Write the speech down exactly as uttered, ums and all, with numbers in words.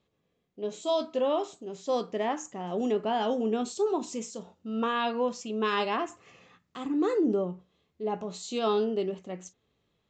Nosotros, nosotras, cada uno, cada uno, somos esos magos y magas armando la poción de nuestra experiencia.